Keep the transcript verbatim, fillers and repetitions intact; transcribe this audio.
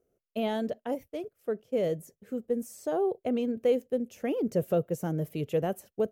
And I think for kids who've been so I mean, they've been trained to focus on the future. That's what